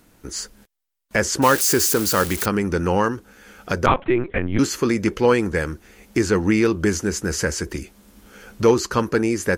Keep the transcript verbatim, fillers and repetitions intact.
As smart systems are becoming the norm, adopting and usefully deploying them is a real business necessity. Those companies that